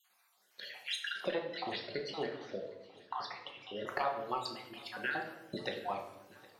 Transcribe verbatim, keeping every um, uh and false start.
Estrecho y estrecho el fuego, el cabo más meridional del cual